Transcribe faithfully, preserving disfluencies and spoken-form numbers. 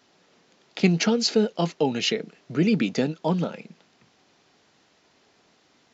can transfer of ownership really be done online